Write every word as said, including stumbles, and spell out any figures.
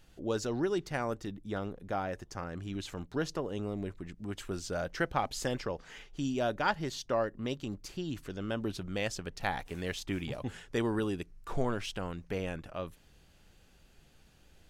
was a really talented young guy at the time. He was from Bristol, England, which, which was uh, trip-hop central. He uh, got his start making tea for the members of Massive Attack in their studio. They were really the cornerstone band of